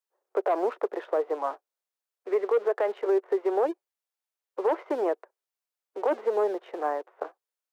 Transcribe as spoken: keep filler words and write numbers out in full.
Потому что пришла зима. Ведь год заканчивается зимой? Вовсе нет. Год зимой начинается.